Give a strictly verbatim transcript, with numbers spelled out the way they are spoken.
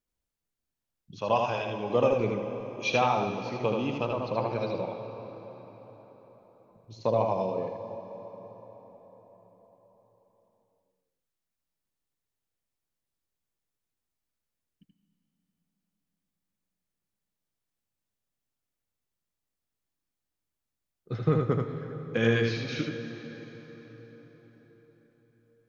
بصراحة يعني مجرد الإشاعة البسيطة دي، فأنا بصراحة مش عايز أروح. بصراحة أه يعني. آه، ش- ش-